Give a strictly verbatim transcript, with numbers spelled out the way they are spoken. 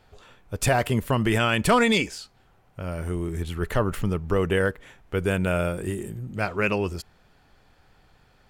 attacking from behind Tony Nese, uh, who has recovered from the Bro Derek. But then uh, he, Matt Riddle with his